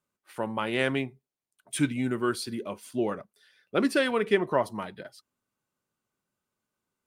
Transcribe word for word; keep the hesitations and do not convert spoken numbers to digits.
from Miami to the University of Florida. Let me tell you when it came across my desk.